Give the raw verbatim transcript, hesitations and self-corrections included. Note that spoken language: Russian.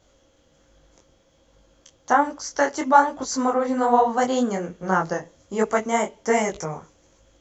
там кстати банку смородинового варенья надо ее поднять до этого